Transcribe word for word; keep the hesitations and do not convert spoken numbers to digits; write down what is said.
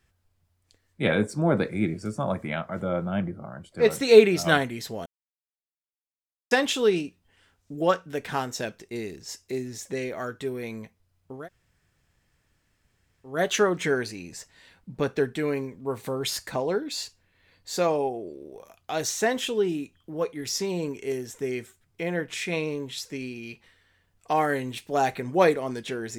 Yeah, it's more the eighties. It's not like the or the nineties orange. Too. It's the eighties, oh. nineties one. Essentially, what the concept is, is they are doing re- retro jerseys, but they're doing reverse colors. So essentially what you're seeing is they've interchanged the orange, black, and white on the jersey